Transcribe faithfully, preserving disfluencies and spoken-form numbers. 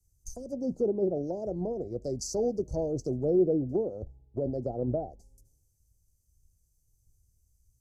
probably could have made a lot of money if they'd sold the cars the way they were when they got them back.